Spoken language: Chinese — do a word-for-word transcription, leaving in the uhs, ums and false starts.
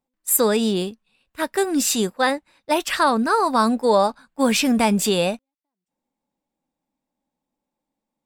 所以他更喜欢来吵闹王国过圣诞节。